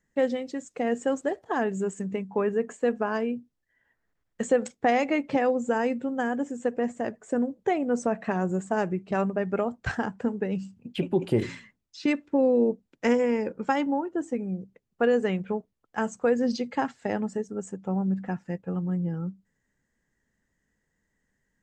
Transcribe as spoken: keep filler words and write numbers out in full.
que a gente esquece é os detalhes, assim, tem coisa que você vai, você pega e quer usar e do nada assim, você percebe que você não tem na sua casa, sabe? Que ela não vai brotar também. Tipo o quê? Tipo, é, vai muito assim, por exemplo, as coisas de café, eu não sei se você toma muito café pela manhã.